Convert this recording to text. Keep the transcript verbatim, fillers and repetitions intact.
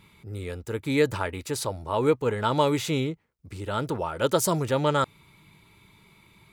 नियंत्रकीय धाडीच्या संभाव्य परिणामाविशीं भिरांत वाडत आसा म्हज्या मनांत.